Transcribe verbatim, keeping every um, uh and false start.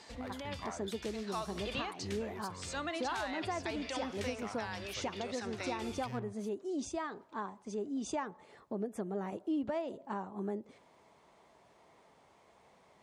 啊，神就给你永恒的产业啊！主要我们在这里讲的就是说，讲的就是将教会的这些意象啊，这些意象，我们怎么来预备啊？我们。